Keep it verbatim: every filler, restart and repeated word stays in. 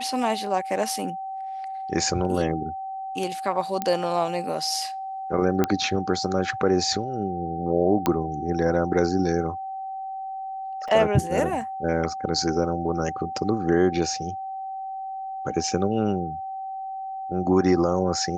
personagem lá que era assim. Esse eu não E, lembro. e ele ficava rodando lá o negócio. Eu lembro que tinha um personagem que parecia um, um ogro e ele era brasileiro. Os É caras fizeram, brasileira? é, os caras fizeram um boneco todo verde, assim, parecendo um, um gurilão, assim.